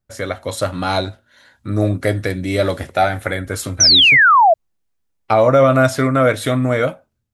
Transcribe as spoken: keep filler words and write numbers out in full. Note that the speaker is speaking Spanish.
hacía las cosas mal, nunca entendía lo que estaba enfrente de sus narices. Ahora van a hacer una versión nueva